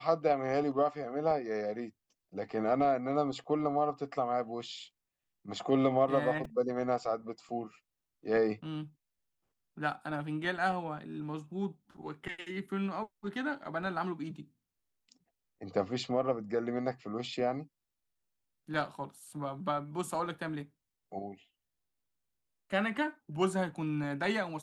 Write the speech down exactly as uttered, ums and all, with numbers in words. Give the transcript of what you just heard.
حد يعملها لي وبيعرف يعملها يا يا ريت. لكن انا ان انا مش كل مره بتطلع معايا بوش، مش كل مره ياه. باخد بالي منها، ساعات بتفور. يا ايه. مم. لا انا فنجان قهوه المظبوط والكيف منه قوي كده ابقى انا اللي عامله بايدي. انت مفيش مره بتجلي منك في الوش يعني؟ لا خالص. ب- ب- بص اقول لك تعمل ايه. قول. كنكه بوزها يكون ضيق